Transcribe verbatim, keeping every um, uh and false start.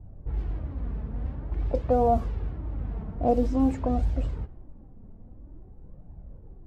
эту резиночку на спуск.